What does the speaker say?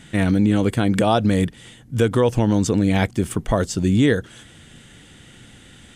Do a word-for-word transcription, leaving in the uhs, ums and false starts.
and you know, the kind God made, the growth hormone's only active for parts of the year.